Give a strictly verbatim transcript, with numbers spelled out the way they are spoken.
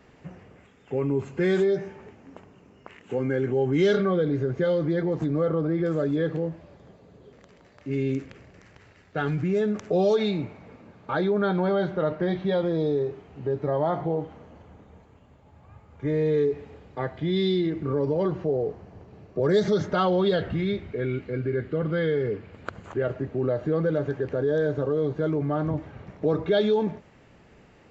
con ustedes, con el gobierno del licenciado Diego Sinúe Rodríguez Vallejo, y también hoy hay una nueva estrategia de, de trabajo que aquí Rodolfo, por eso está hoy aquí el, el director de, de articulación de la Secretaría de Desarrollo Social Humano, porque hay un